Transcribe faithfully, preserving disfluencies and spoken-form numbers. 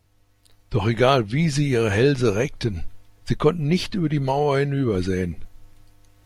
Doch egal wie sie ihre Hälse reckten, sie konnten nicht über die Mauer hinübersehen.